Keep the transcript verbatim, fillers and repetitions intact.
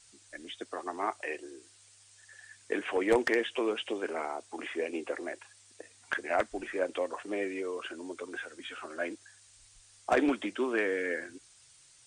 en este programa el, el follón que es todo esto de la publicidad en Internet. En general, publicidad en todos los medios, en un montón de servicios online. Hay multitud de,